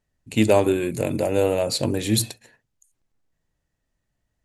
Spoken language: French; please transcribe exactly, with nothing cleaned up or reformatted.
qui dans le, dans, dans leur relation, mais juste